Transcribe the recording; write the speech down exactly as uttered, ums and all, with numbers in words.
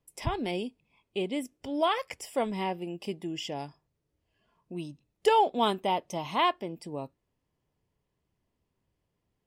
Tameh, it is blocked from having Kedusha. We don't want that to happen to a